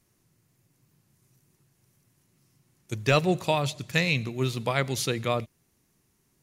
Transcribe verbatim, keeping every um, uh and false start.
The devil caused the pain, but what does the Bible say God